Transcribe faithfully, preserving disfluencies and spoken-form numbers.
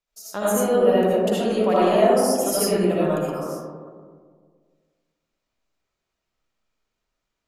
Han sido durante mucho tiempo aliados y socios diplomáticos.